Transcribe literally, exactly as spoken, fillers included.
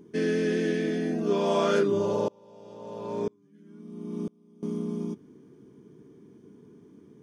I love